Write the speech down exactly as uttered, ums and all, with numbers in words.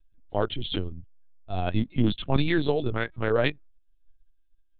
far too soon. Uh, he, he was twenty years old, am I, am I right?